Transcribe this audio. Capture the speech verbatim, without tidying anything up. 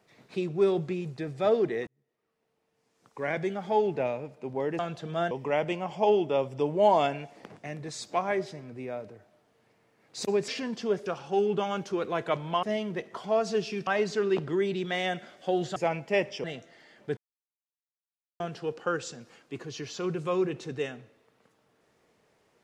he will be devoted, grabbing a hold of, the word is unto money, grabbing a hold of the one and despising the other. So it's to it to hold on to it like a thing that causes you, miserly, greedy man holds on techo. But on to a person because you're so devoted to them.